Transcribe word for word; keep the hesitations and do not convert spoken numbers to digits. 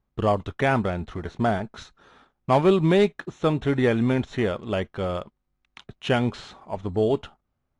brought the camera in three ds Max. Now we'll make some three D elements here, like uh, chunks of the boat,